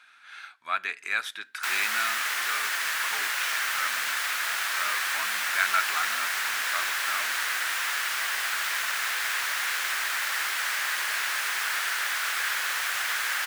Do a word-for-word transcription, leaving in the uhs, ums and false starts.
war der erste Trainer oder Coach ähm, äh, von Bernhard Langer, von Carlos Knaus.